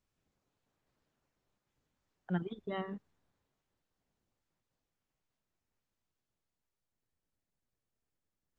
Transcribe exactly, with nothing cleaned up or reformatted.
Maravilla.